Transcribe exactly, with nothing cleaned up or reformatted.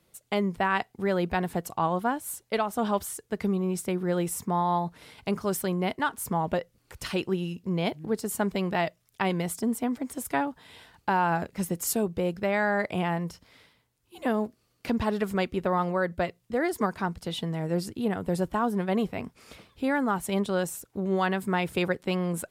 And that really benefits all of us. It also helps the community stay really small and closely knit. Not small, but tightly knit, which is something that I missed in San Francisco because uh, it's so big there. And, you know, competitive might be the wrong word, but there is more competition there. There's, you know, there's a thousand of anything. Here in Los Angeles, one of my favorite things